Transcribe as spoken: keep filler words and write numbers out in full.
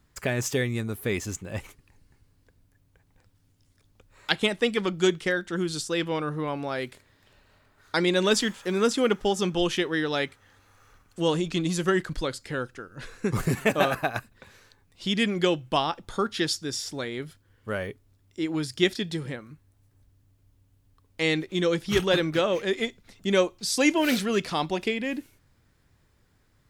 It's kind of staring you in the face, isn't it? I can't think of a good character who's a slave owner who I'm like, I mean, unless you're, unless you want to pull some bullshit where you're like, well, he can, he's a very complex character. uh, he didn't go buy, purchase this slave. Right. It was gifted to him. And, you know, if he had let him go, it, it, you know, slave owning is really complicated.